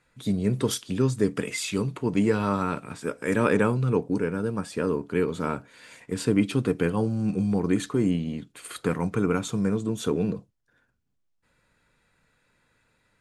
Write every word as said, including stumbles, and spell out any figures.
quinientos kilos de presión podía hacer- era, era una locura, era demasiado, creo. O sea, ese bicho te pega un, un mordisco y pf, te rompe el brazo en menos de un segundo.